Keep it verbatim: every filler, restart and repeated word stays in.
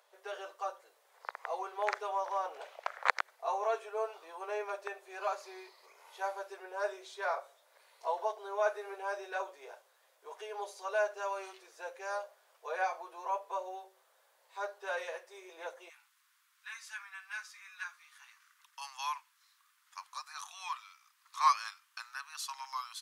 يبتغي القتل أو الموت مظانة، أو رجل بغنيمة في رأس شافة من هذه الشاف أو بطن واد من هذه الأودية، يقيم الصلاة ويؤتي الزكاة ويعبد ربه حتى يأتيه اليقين، ليس من الناس إلا في خير. انظر، طب قد يقول قائل النبي صلى الله عليه وسلم